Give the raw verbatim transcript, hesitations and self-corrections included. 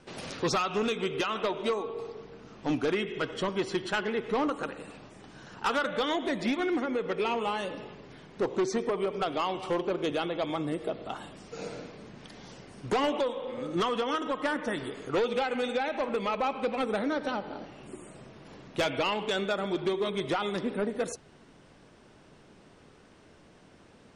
उस आधुनिक विज्ञान का उपयोग हम गरीब बच्चों की शिक्षा के लिए क्यों न करें? अगर गांव के जीवन में हमें बदलाव लाए तो किसी को भी अपना गांव छोड़कर के जाने का मन नहीं करता है। गांव को, नौजवान को क्या चाहिए? रोजगार मिल गया तो अपने माँ बाप के पास रहना चाहता है। क्या गांव के अंदर हम उद्योगों की जाल नहीं खड़ी कर सकते?